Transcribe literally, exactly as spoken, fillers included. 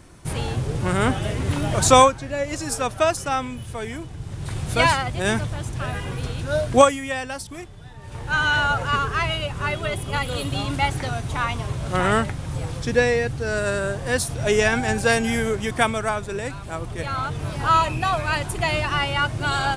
Uh-huh. So today, is this the first time for you? First? Yeah, this yeah. is the first time for me. Were you here last week? Uh, uh, I I was uh, in the ambassador of China. Uh-huh. Yeah. Today at uh, eight A M and then you you come around the lake. Okay. Yeah. Uh, no, uh, today I uh,